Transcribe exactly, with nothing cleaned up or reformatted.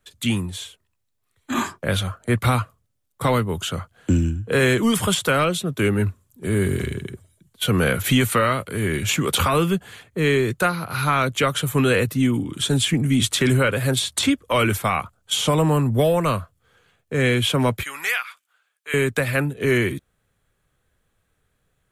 jeans. Altså, et par cowboybukser. Mm. Øh, ud fra størrelsen at dømme, øh, som er fireogfyrre syvogtredive, øh, der har Jogger fundet af, at de jo sandsynligvis tilhørte hans tip-oldefar, Solomon Warner, øh, som var pioner, øh, da han... Øh,